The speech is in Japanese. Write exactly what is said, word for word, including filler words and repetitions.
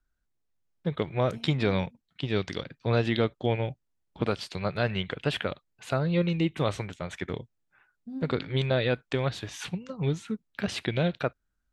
なんか、まあ、近所の、え近所のっていうか、同じ学校の子たちとな何人か、確かさん、よにんでいつも遊んでたんですけど、ー、うんなんかみんなやってましたし、そんな難しくなかっ